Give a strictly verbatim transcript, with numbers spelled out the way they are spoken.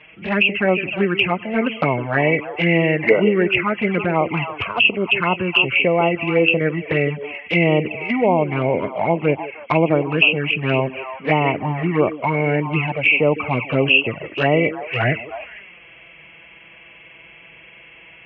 Pastor Charles, we were talking on the phone, right? And yeah. we were talking about like possible topics or show ideas and everything. And you all know, all the all of our listeners know that when we were on, we have a show called Ghosted, right? Right.